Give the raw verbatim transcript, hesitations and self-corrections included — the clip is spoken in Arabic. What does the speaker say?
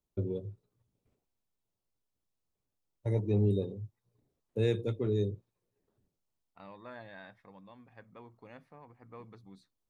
حلوة. حاجات جميلة يعني. ايه بتاكل ايه؟ انا والله يعني في رمضان بحب قوي الكنافه وبحب قوي البسبوسه.